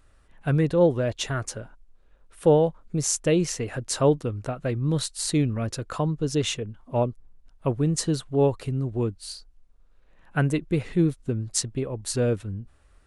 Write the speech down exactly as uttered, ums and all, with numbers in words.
amid all their chatter, for Miss Stacy had told them that they must soon write a composition on A Winter's Walk in the Woods, and it behooved them to be observant.